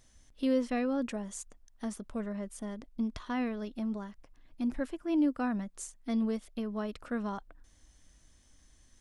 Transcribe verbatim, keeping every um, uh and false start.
He was very well dressed, as the porter had said, entirely in black, in perfectly new garments, and with a white cravat.